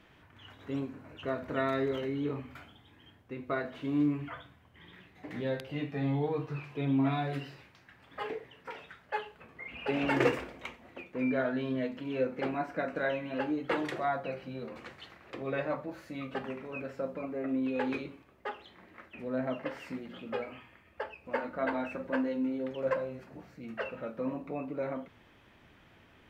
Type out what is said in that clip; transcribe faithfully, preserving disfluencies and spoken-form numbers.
Tem catraio aí, ó. Tem patinho. E aqui tem outro, tem mais. Tem, tem galinha aqui, ó. Tem umas catrainhas aí, tem um pato aqui, ó. Vou levar pro sítio depois dessa pandemia aí. Vou levar pro sítio, tá? Quando acabar essa pandemia eu vou levar eles pro sítio. Já estão no ponto de levar.